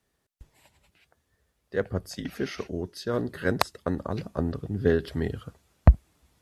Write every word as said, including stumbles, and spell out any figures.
Der Pazifische Ozean grenzt an alle anderen Weltmeere.